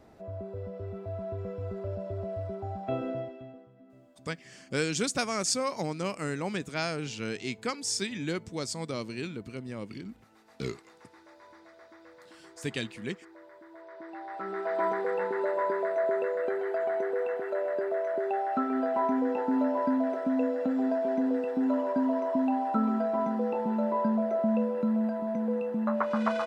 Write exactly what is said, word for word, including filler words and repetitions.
Euh, juste avant ça, on a un long métrage. Euh, et comme c'est le poisson d'avril, le premier avril, euh, c'était calculé.